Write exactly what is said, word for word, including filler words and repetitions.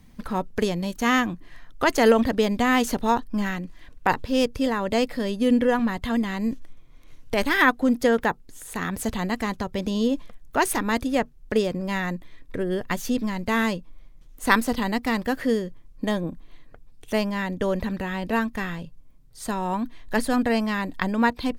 ขอเปลี่ยนนายจ้างก็จะลงทะเบียนได้เฉพาะงานประเภทที่เราได้เคยยื่นเรื่องมาเท่านั้นแต่ถ้าหากคุณเจอกับสามสถานการณ์ต่อไปนี้ก็สามารถที่จะเปลี่ยนงานหรืออาชีพงานได้สามสถานการณ์ก็คือหนึ่งแรงงานโดนทำร้ายร่างกายสองกระทรวงแรงงานอนุมัติให้